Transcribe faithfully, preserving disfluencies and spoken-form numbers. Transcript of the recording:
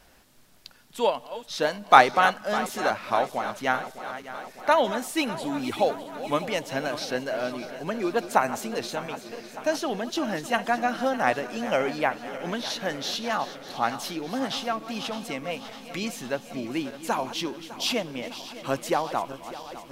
做神百般恩赐的好管家。当我们信主以后，我们变成了神的儿女，我们有一个崭新的生命。但是我们就很像刚刚喝奶的婴儿一样，我们很需要团契，我们很需要弟兄姐妹彼此的鼓励、造就、劝勉和教导。